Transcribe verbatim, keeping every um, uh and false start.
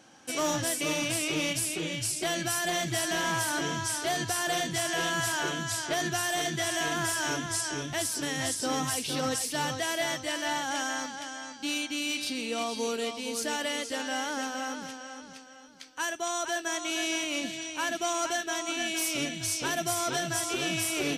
मोहनी दिलबर दिलम दिलबर दिलम दिलबर दिलم اسم تو حک شد صدر دلم دیدی چی آوردی سر دلم ارباب منی ارباب منی ارباب منی